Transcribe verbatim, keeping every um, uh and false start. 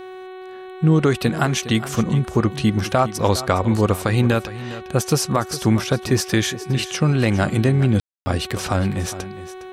Nur durch den Anstieg von unproduktiven Staatsausgaben wurde verhindert, dass das Wachstum statistisch nicht schon länger in den Minusbereich gefallen ist.